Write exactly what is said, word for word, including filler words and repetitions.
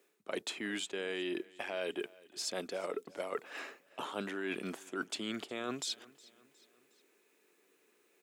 by Tuesday had sent out about one hundred thirteen cans.